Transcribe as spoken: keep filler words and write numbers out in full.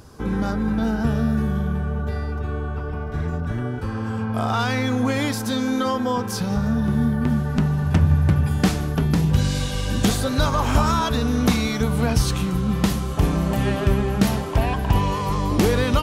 Mama, I ain't wasting no more time. Just another heart in need of rescue.